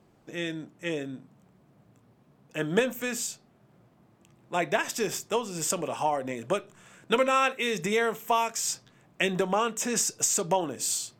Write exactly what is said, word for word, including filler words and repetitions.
in in in Memphis. Like, that's just, those are just some of the hard names. But number nine is De'Aaron Fox and Domantas Sabonis.